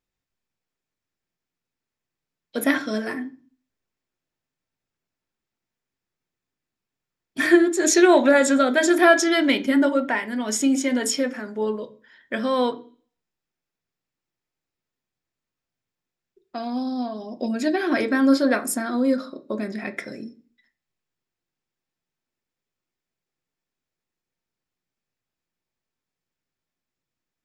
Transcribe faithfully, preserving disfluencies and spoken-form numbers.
我在荷兰。这其实我不太知道，但是他这边每天都会摆那种新鲜的切盘菠萝，然后哦，我们这边好像一般都是两三欧一盒，我感觉还可以。